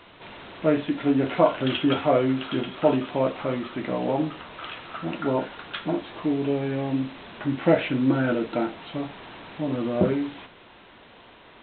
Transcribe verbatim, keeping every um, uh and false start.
basically your couplers for your hose, your polypipe hose to go on. Well, that's called a um, compression male adapter, one of those.